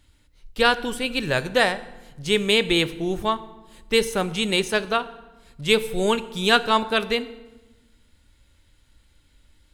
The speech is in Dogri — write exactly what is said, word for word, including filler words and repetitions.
क्या तुसें गी लगदा ऐ जे में बेवकूफ आं ते समझी नेईं सकदा जे फोन कि'यां कम्म करदे न?